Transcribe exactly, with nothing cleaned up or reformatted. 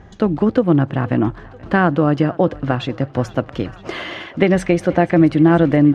што готово направено. Таа доаѓа од вашите постапки. Денеска исто така меѓународен